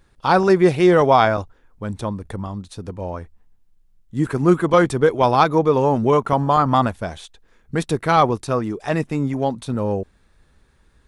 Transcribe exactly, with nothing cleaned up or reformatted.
"I'll leave you here a while," went on the commander to the boy. "You can look about a bit while I go below and work on my manifest. Mister Carr will tell you anything you want to know."